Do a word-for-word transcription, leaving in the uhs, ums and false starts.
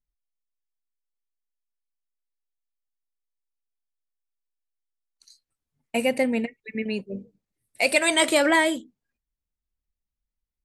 Hay que terminar mi mimito. Es que no hay nada que hablar ahí.